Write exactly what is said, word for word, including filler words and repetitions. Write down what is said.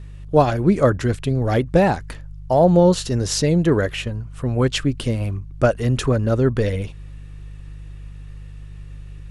Why, we are drifting right back, almost in the same direction from which we came, but into another bay.